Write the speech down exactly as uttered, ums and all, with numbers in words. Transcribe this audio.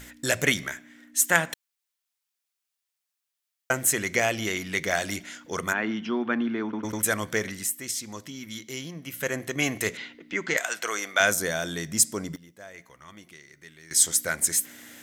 La prima, state legali e illegali. Ormai i giovani le usano per gli stessi motivi e indifferentemente, più che altro in base alle disponibilità economiche delle sostanze stesse.